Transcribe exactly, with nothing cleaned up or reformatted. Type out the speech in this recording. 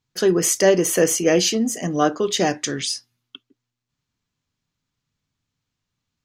with state associations and local chapters.